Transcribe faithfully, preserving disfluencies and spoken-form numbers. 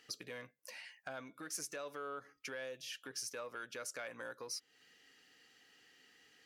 supposed to be doing. Um, Grixis Delver, Dredge, Grixis Delver, Jeskai, and Miracles.